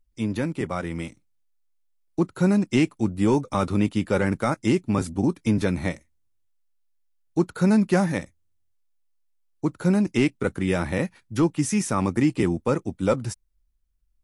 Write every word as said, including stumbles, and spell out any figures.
Engine के बारे में। उत्खनन एक उद्योग आधुनिकीकरण का एक मजबूत इंजन है। उत्खनन क्या है? उत्खनन एक प्रक्रिया है जो किसी सामग्री के ऊपर उपलब्ध